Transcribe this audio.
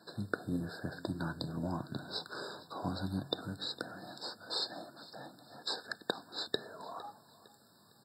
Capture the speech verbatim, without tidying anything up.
K P fifty ninety-one is causing it to experience the same thing its victims do.